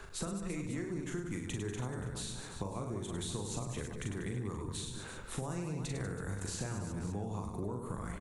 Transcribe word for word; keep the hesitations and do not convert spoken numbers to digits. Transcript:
Some paid yearly tribute to their tyrants, while others were still subject to their inroads, flying in terror at the sound of the Mohawk war cry.